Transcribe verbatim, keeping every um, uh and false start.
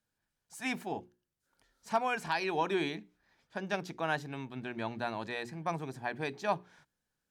쓰리포 삼월 사일 월요일 현장 직관하시는 분들 명단 어제 생방송에서 발표했죠.